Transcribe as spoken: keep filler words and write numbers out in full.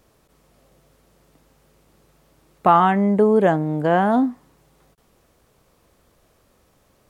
Pandurang